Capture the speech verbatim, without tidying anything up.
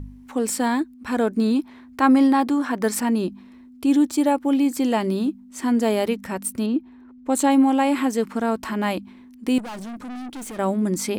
फल्सआ भारतनि तामिलनाडु हादोरसानि तिरुचिरापल्ली जिल्लानि सानजायारि घाट्सनि पचाइमलाई हाजोफोराव थानाय दैबाज्रुमफोरनि गेजेराव मोनसे।